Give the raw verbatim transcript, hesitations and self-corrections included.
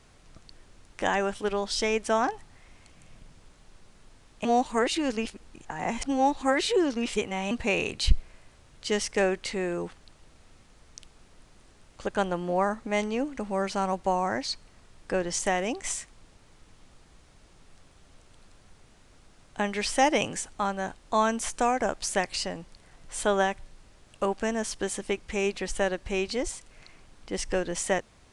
Guy with little shades on. Small horseshoe leaf, uh, small horseshoe leaf name page. Just go to, click on the More menu, the horizontal bars. Go to Settings. Under Settings, on the On Startup section, select Open a specific page or set of pages. Just go to Set